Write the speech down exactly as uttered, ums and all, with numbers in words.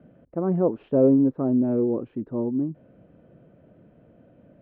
Can I help showing that I know what she told me?